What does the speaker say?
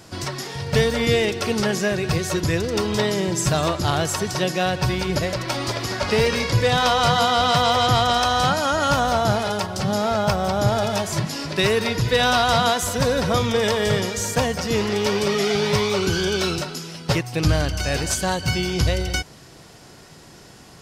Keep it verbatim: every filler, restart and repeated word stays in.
तेरी एक नजर इस दिल में सौ आस जगाती है, तेरी प्यास तेरी प्यास हमें सजनी कितना तरसाती है।